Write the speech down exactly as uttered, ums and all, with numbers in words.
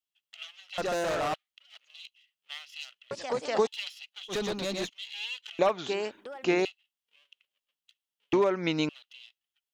कुछ क्वेश्चन होते हैं जिसमें लफ्ज के डुअल मीनिंग